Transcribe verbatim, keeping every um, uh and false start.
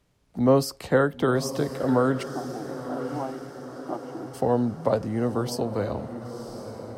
The most characteristic emerge formed by the universal veil.